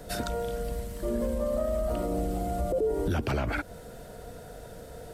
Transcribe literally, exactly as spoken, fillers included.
La palabra.